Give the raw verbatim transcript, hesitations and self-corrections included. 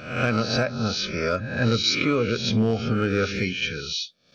and its atmosphere and obscured its more familiar features.